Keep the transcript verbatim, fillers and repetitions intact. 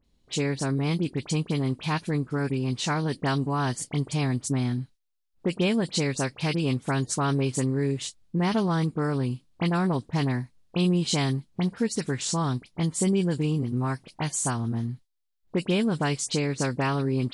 Chairs are Mandy Patinkin and Catherine Grody and Charlotte D'Amboise and Terrence Mann. The gala chairs are Ketty and Francois Maison Rouge, Madeline Burley, and Arnold Penner, Amy Zhen, and Christopher Schlank, and Cindy Levine and Mark S. Solomon. The gala vice chairs are Valerie and